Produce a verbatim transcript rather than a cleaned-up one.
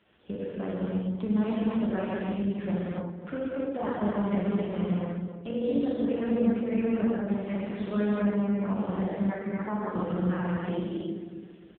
Here's my name. Tonight is the right name to travel. Proof of that that I have been agents of the government of the government explorers and all that and are probably not